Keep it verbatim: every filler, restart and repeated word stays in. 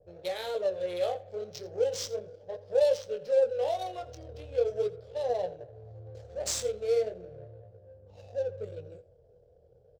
from Galilee, up from Jerusalem, across the Jordan, all of Judea would come pressing in, hoping